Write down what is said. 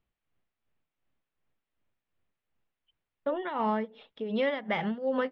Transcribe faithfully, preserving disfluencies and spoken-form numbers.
Đúng rồi, kiểu như là bạn mua mấy